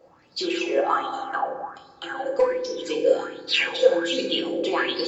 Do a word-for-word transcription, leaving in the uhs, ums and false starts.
就是啊，能够以这个产生句点这样一个